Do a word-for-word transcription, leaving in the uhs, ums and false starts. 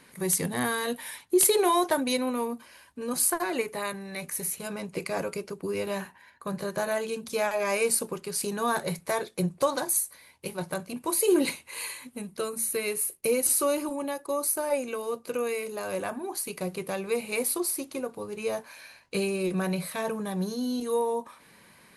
profesional. Y si no, también uno no sale tan excesivamente caro que tú pudieras contratar a alguien que haga eso, porque si no, a- estar en todas es bastante imposible. Entonces, eso es una cosa y lo otro es la de la música, que tal vez eso sí que lo podría eh, manejar un amigo